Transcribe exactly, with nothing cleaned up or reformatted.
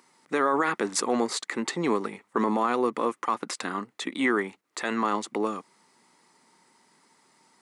There are rapids almost continually from a mile above Prophetstown to Erie, ten miles below.